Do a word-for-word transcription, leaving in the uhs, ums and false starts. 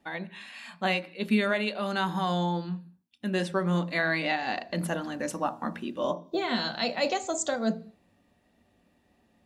Like if you already own a home in this remote area and suddenly there's a lot more people. Yeah, I, I guess let's start with